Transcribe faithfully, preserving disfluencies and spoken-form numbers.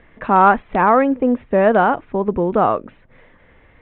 car, souring things further for the Bulldogs.